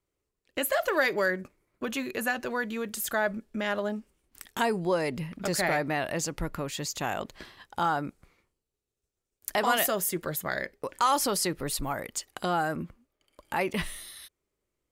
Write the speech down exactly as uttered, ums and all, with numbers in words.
Is that the right word? Would you? Is that the word you would describe Madeline? I would describe okay. Madeline as a precocious child. Um, I wanna, also super smart. Also super smart. Um, I